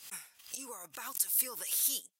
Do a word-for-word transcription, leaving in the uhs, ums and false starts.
You are about to feel the heat.